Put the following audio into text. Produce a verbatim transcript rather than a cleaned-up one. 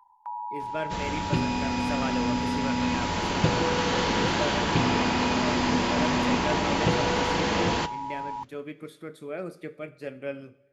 इस बार मेरी पसंद का सवाल होगा, किसी बार मैंने आपको इंडिया में जो भी कुछ कुछ हुआ है उसके ऊपर जनरल